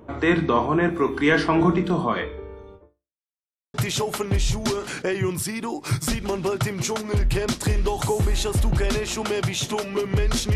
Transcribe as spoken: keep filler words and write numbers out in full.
খাদ্যের দহনের প্রক্রিয়া সংঘটিত হয়। Ich offene Schuhe, ey und Sido, sieht man bald im Dschungelcamp drin, doch komisch hast du kein Echo mehr wie stumme Menschen.